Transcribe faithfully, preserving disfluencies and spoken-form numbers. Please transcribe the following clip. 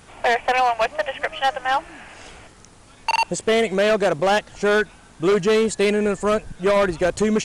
seven one, what's the description of the male? Hispanic male, got a black shirt, blue jeans, standing in the front yard. He's got two machines.